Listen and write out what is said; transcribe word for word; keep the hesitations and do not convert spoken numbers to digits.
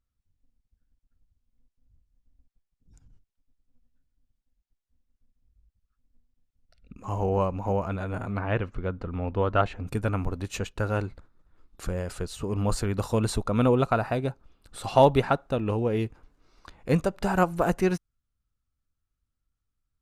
ما هو ما هو انا انا انا عارف بجد الموضوع ده، عشان كده انا مرضتش اشتغل في في السوق المصري ده خالص. وكمان اقول لك على حاجه، صحابي حتى اللي هو ايه، انت بتعرف بقى ترسم